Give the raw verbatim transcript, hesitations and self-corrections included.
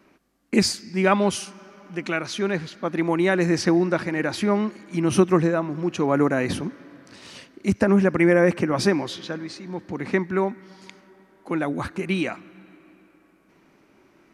Es, digamos, declaraciones patrimoniales de segunda generación y nosotros le damos mucho valor a eso. Esta no es la primera vez que lo hacemos. Ya lo hicimos, por ejemplo, con la huasquería.